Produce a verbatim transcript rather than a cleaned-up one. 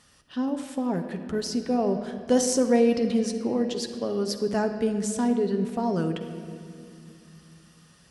How far could Percy go, thus arrayed in his gorgeous clothes, without being sighted and followed?